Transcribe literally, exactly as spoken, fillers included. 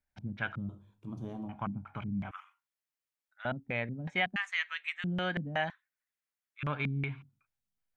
minta ke teman saya nomor kontaktor ini ya, Bang. Oke, terima kasih ya Kak, sehat pagi dulu, dadah. Yoi.